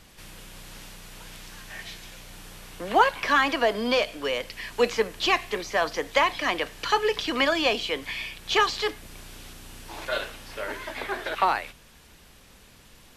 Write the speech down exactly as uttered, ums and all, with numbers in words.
What kind of a nitwit would subject themselves to that kind of public humiliation just to... Sorry. Hi.